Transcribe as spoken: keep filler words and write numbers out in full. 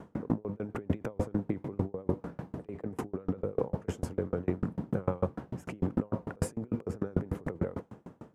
more than twenty thousand people who have taken food under the Operation Suleimani uh, scheme. Not a single person has been photographed.